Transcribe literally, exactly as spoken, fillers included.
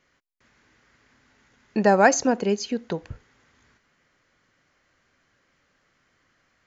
давай смотреть ютуб